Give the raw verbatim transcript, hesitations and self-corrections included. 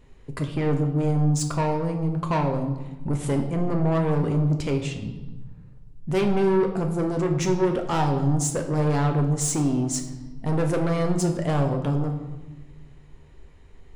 They could hear the winds calling and calling with an immemorial invitation. They knew of the little jeweled islands that lay out in the seas, and of the lands of Eld on the